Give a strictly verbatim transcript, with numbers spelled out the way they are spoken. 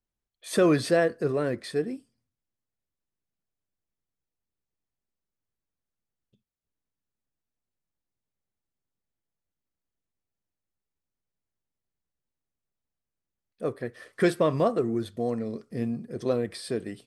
So is that Atlantic City? Okay, because my mother was born in Atlantic City.